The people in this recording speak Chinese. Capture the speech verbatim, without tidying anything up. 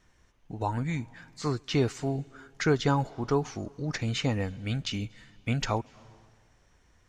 王玉，字介夫，浙江湖州府乌程县人，民籍，明朝。